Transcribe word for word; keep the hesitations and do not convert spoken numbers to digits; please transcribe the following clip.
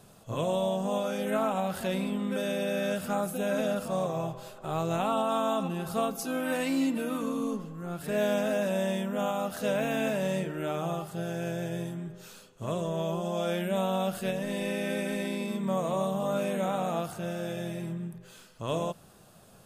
Oy rachim bechazdecha ala mechatzereinu rachem rachem rachem Oy rachem oy rachem